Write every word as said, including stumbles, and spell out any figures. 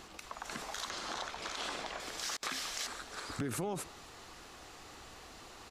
Before